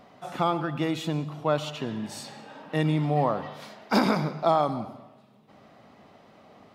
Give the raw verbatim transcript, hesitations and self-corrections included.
congregation questions anymore. um,